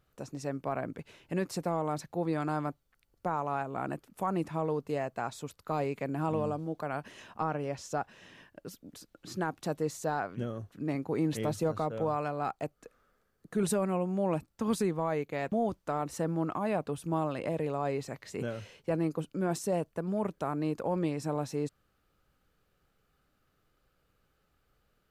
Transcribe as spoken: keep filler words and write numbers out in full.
niin sen parempi. Ja nyt se tavallaan se kuvio on aivan päälaellaan, että fanit haluaa tietää susta kaiken, ne haluaa mm. olla mukana arjessa, Snapchatissa, no. niin kuin Instas Instas, joka joo. puolella, että kyllä se on ollut mulle tosi vaikea muuttaa sen mun ajatusmalli erilaiseksi. No. Ja niin kuin myös se, että murtaa niitä omia sellaisia